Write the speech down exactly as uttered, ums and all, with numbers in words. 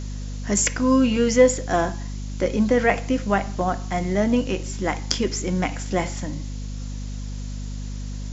Her school uses a the interactive whiteboard and learning aids like cubes in maths lesson.